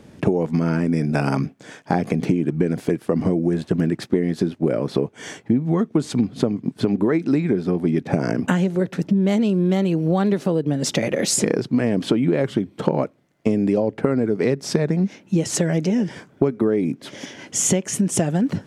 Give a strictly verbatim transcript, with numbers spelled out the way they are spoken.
mentor of mine, and um, I continue to benefit from her wisdom and experience as well. So you've worked with some some some great leaders over your time. I have worked with many, many wonderful administrators. Yes, ma'am. So you actually taught in the alternative ed setting? Yes, sir, I did. What grades? Sixth and seventh.